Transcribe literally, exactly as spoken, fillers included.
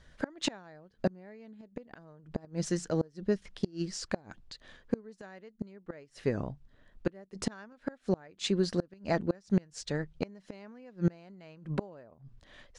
From a child, Marion had been owned by Missus Elizabeth Key Scott, who resided near Braceville, but at the time of her flight she was living at Westminster in the family of a man named Boyle,